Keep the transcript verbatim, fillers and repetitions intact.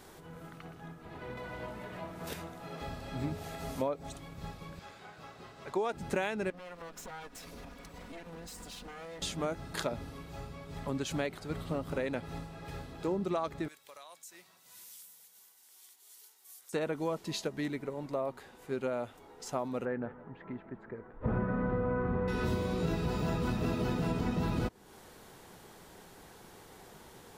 Mal. Ein guter Trainer hat mir mal gesagt, ihr müsst den Schnee schmecken. Und er schmeckt wirklich nach Rennen. Die Unterlage die wird parat sein. Sehr eine gute, stabile Grundlage für äh, das Hammerrennen im Skispitzgeb.